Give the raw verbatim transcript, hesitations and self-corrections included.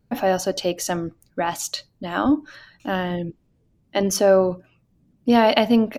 if I also take some rest now. Um, and so, yeah, I think